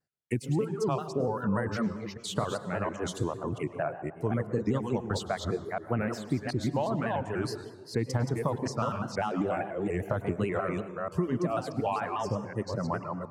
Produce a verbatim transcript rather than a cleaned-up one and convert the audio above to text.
It's really tough for emerging startup managers to locate that. From like the deal flow perspective, when I speak to smaller managers, they tend to focus on value add effectively, or proving to us why someone takes their money.